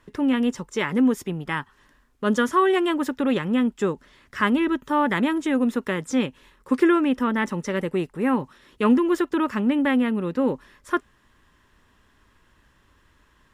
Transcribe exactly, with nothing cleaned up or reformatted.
통량이 적지 않은 모습입니다. 먼저 서울 양양고속도로 양양 쪽 강일부터 남양주 요금소까지 구 킬로미터나 정체가 되고 있고요. 영동고속도로 강릉 방향으로도 서